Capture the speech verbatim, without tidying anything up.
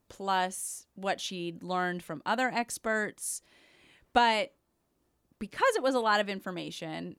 plus what she'd learned from other experts. But because it was a lot of information,